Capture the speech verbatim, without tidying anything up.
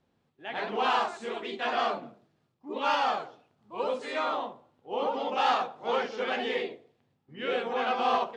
La gloire survit à l'homme. Courage, océan, au combat, preux chevalier. Mieux vaut la mort